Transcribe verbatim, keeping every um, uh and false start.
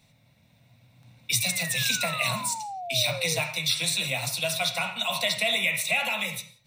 Ist das tatsächlich dein Ernst? Ich habe gesagt, den Schlüssel her. Hast du das verstanden? Auf der Stelle jetzt. Her damit!